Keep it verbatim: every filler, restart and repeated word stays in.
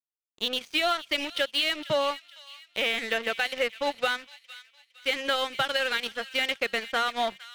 Inició hace mucho tiempo en los locales de FUCBAM, siendo un par de organizaciones que pensábamos